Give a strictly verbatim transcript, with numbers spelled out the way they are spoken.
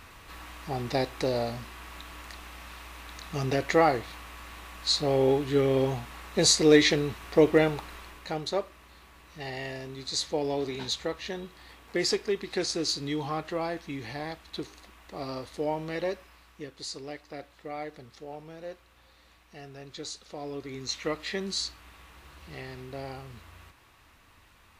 on that uh, on that drive. So your installation program comes up and you just follow the instruction. Basically, because it's a new hard drive, you have to uh, format it. You have to select that drive and format it, and then just follow the instructions, and um,